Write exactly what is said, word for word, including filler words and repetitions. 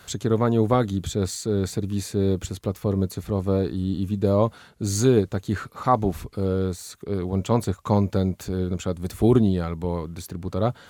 przekierowanie uwagi przez serwisy, przez platformy cyfrowe i, i wideo z takich hubów z, łączących content, na przykład wytwórni albo dystrybutora,